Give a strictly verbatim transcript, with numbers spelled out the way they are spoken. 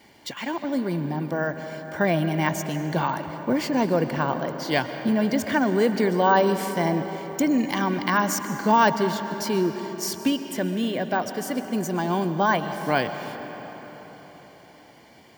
I don't really remember praying and asking God, where should I go to college? Yeah. You know, you just kind of lived your life and didn't um, ask God to to speak to me about specific things in my own life. Right.